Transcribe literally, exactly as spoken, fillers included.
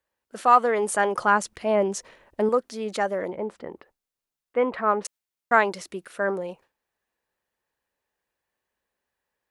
The father and son clasped hands and looked at each other an instant. Then Tom, trying to speak firmly,